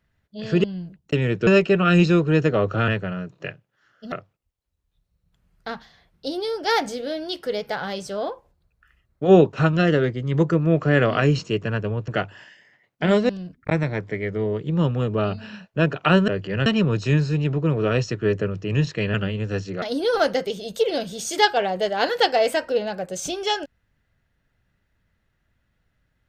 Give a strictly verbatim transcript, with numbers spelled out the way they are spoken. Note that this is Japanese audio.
う振り返っん。てみると、どれだけの愛情をくれたかわからないかなって。ああ、犬が自分にくれた愛情。を考えた時に、僕も彼らをうん。愛していたなと思った。なんか、あの時わうん。かんなかったけど、今思えば、うん。なんかあんなわけよ。何も純粋に僕のことを愛してくれたのって犬しかいないな、犬たちが。まあ、犬はだって生きるの必死だから、だってあなたが餌くれなかったら死んじゃう